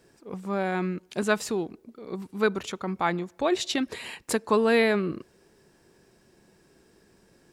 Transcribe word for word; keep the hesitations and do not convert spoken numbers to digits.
в, за всю виборчу кампанію в Польщі. Це коли